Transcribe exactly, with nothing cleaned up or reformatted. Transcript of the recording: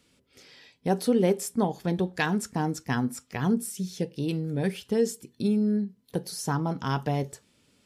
Ja, zuletzt noch, wenn du ganz, ganz, ganz, ganz sicher gehen möchtest in der Zusammenarbeit